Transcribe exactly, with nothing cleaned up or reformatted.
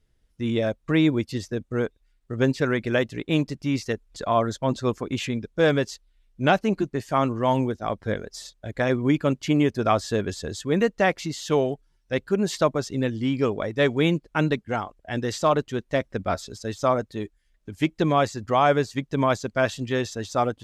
the uh, P R E, which is the pro- provincial regulatory entities that are responsible for issuing the permits. Nothing could be found wrong with our permits. Okay, we continued with our services. When the taxis saw they couldn't stop us in a legal way, they went underground and they started to attack the buses. They started to, to victimize the drivers, victimize the passengers. They started to